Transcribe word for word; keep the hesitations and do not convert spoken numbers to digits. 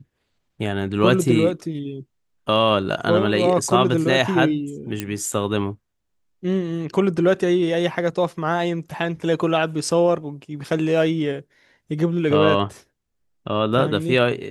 يعني كله دلوقتي. دلوقتي. اه لا انا اه ملاقي كله صعب تلاقي دلوقتي. حد مش بيستخدمه. امم كل دلوقتي اي اي حاجه تقف معاه، اي امتحان تلاقي كله قاعد بيصور وبيخلي اي يجيب له الاجابات. اه اه لا ده في فاهمني؟